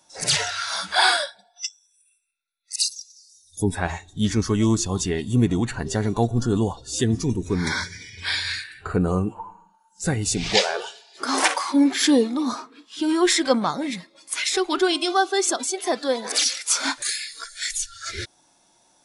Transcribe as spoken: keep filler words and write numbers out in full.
总裁，医生说悠悠小姐因为流产加上高空坠落，陷入重度昏迷，可能再也醒不过来了。高空坠落，悠悠是个盲人，在生活中一定万分小心才对啊！姐姐。